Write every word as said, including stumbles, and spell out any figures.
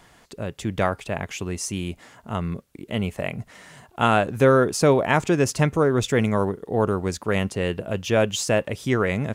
uh, too dark to actually see um, anything. Uh, there, so after this temporary restraining or- order was granted, a judge set a hearing,